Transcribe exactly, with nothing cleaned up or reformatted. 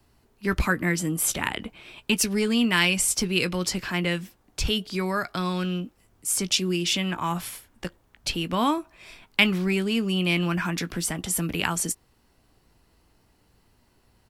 your partner's instead. It's really nice to be able to kind of take your own situation off the table and really lean in one hundred percent to somebody else's.